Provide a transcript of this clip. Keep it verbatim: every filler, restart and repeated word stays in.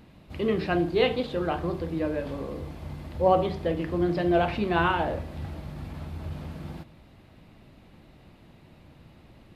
In un chantier sur la route que j'avais ho visto che cominciano a lasciare